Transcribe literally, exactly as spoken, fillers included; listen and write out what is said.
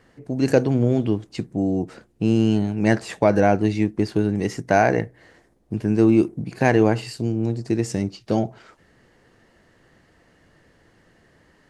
pública do mundo, tipo, em metros quadrados de pessoas universitárias, entendeu? E, eu- e, cara, eu acho isso muito interessante. Então,